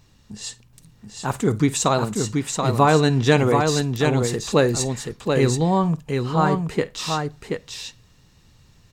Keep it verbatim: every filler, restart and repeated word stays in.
After a brief silence, After a, brief silence, a violin generates, a violin generates I won't say plays, I won't say plays, a long, a long high pitch, high pitch.